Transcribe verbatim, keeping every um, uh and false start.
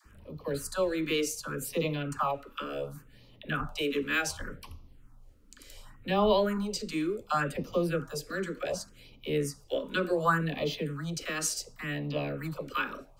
of course, still rebased, so it's sitting on top of an updated master. Now all I need to do uh, to close up this merge request is, well, number one, I should retest and uh, recompile.